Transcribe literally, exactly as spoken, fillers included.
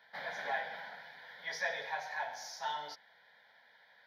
You said it has had some